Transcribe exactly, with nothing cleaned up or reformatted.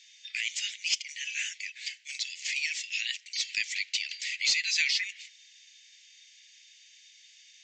einfach nicht in der Lage, unser Fehlverhalten zu reflektieren. Ich sehe das ja schon.